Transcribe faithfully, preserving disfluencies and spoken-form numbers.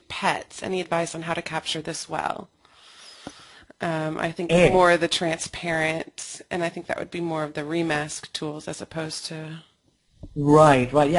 pets. Any advice on how to capture this well? Um, I think and, more the transparent, and I think that would be more of the Remask tools as opposed to... Right, right, yeah.